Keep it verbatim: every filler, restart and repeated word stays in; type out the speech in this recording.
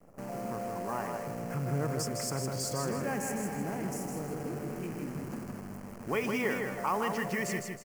I'm nervous and excited to start. You guys seem nice. Wait here. I'll introduce you to...